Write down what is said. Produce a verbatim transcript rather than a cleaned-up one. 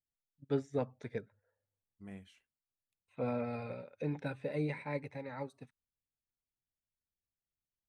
بالظبط كده. ماشي. فانت في اي حاجة تانية عاوز